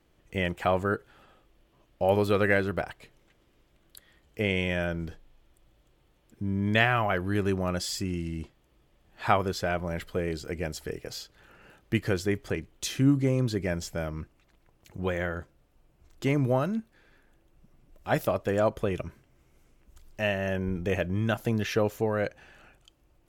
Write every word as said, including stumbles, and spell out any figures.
and Calvert, all those other guys are back. And now I really want to see how this Avalanche plays against Vegas, because they've played two games against them where game one, I thought they outplayed them and they had nothing to show for it.